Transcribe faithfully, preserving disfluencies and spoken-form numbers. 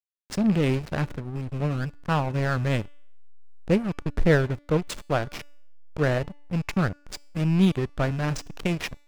Some days after we learn how they are made. They are prepared of goat's flesh, bread, and turnips, and kneaded by mastication.